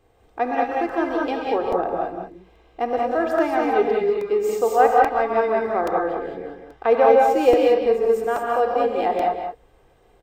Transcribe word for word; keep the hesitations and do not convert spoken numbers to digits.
I'm going to click on the import button, and the first thing I'm going to do is select my memory card over here. I don't see it because it's not plugged in yet.